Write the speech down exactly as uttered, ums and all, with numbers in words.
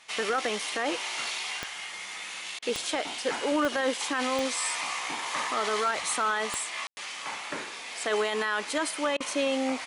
the rubbing straight is checked that all of those channels are the right size. So we are now just waiting